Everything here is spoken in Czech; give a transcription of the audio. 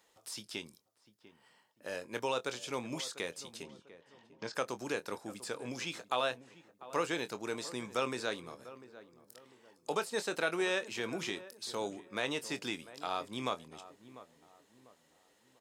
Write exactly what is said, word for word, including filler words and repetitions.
cítění. Nebo lépe řečeno mužské cítění. Dneska to bude trochu více o mužích, ale pro ženy to bude, myslím, velmi zajímavé. Obecně se traduje, že muži jsou méně citliví a vnímaví než